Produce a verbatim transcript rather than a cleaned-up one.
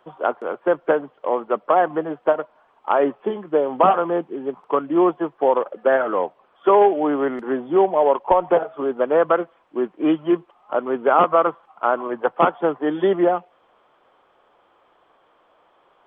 acceptance of the Prime Minister, I think the environment is conducive for dialogue. So we will resume our contacts with the neighbors, with Egypt and with the others, and with the factions in Libya.